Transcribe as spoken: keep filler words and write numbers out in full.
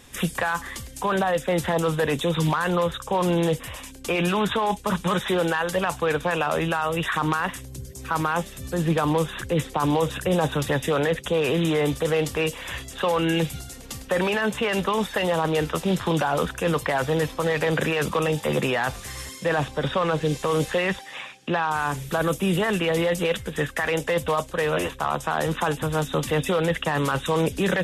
con la defensa de los derechos humanos, con el uso proporcional de la fuerza de lado y lado, y jamás, jamás, pues digamos, estamos en asociaciones que evidentemente son, terminan siendo señalamientos infundados que lo que hacen es poner en riesgo la integridad de las personas. Entonces, la, la noticia del día de ayer pues es carente de toda prueba y está basada en falsas asociaciones que además son irresponsables.